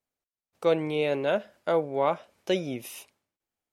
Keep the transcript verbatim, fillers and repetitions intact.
Goniana a bhaith dhaoibh.